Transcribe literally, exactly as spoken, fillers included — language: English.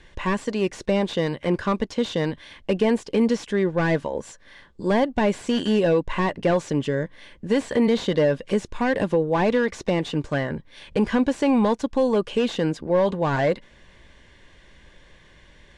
capacity expansion and competition against industry rivals. Led by C E O Pat Gelsinger, this initiative is part of a wider expansion plan, encompassing multiple locations worldwide.